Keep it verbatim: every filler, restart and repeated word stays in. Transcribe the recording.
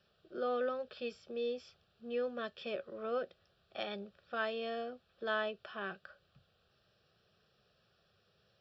Lorong Kismis, New Market Road and Firefly Park.